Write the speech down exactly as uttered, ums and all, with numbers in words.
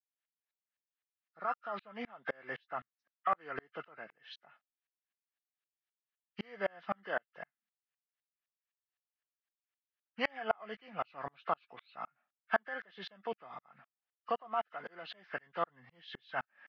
Rakkaus on ihanteellista, avioliitto todellista. J W van Goethe. Miehellä oli kihlasormus taskussaan. Hän pelkäsi sen putoavan. Koko matkan ylös Eiffelin tornin hississä